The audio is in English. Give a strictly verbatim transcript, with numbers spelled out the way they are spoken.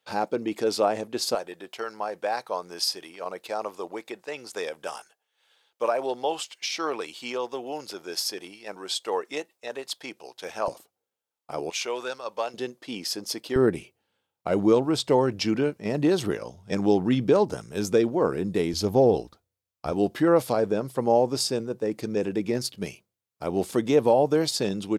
happen because I have decided to turn my back on this city on account of the wicked things they have done. But I will most surely heal the wounds of this city and restore it and its people to health. I will show them abundant peace and security. I will restore Judah and Israel, and will rebuild them as they were in days of old. I will purify them from all the sin that they committed against me. I will forgive all their sins which